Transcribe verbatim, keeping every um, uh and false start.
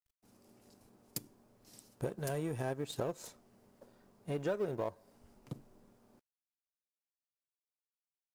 But now you have yourself a juggling ball.